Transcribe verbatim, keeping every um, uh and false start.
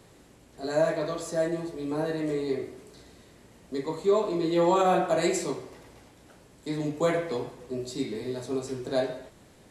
A la edad de catorce años mi madre me, me cogió y me llevó a Valparaíso, que es un puerto en Chile, en la zona central.